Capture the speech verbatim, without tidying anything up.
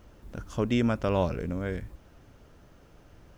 แต่เขาดีมาตลอดเลยนะเว้ย